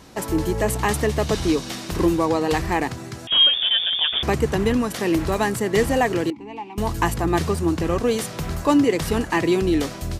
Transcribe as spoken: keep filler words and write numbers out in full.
Las tintitas hasta el Tapatío, rumbo a Guadalajara, que también muestra lento avance desde la Glorieta del Álamo hasta Marcos Montero Ruiz, con dirección a Río Nilo.